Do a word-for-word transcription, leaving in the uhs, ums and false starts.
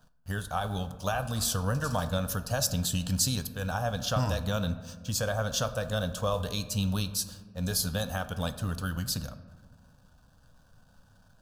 Here's, I will gladly surrender my gun for testing. So you can see it's been, I haven't shot hmm. that gun. And she said, I haven't shot that gun in twelve to eighteen weeks. And this event happened like two or three weeks ago.